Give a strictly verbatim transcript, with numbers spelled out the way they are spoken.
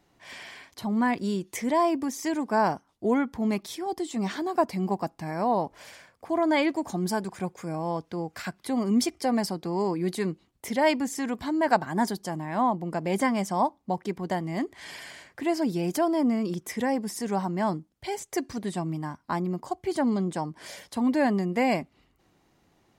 정말 이 드라이브 스루가 올 봄의 키워드 중에 하나가 된 것 같아요. 코로나십구 검사도 그렇고요. 또 각종 음식점에서도 요즘 드라이브 스루 판매가 많아졌잖아요. 뭔가 매장에서 먹기보다는. 그래서 예전에는 이 드라이브 스루 하면 패스트푸드점이나 아니면 커피 전문점 정도였는데